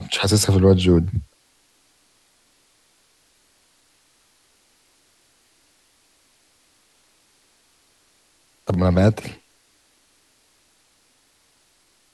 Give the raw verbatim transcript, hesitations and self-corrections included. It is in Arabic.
مش حاسسها في الواد جود. طب ما انا بقتل.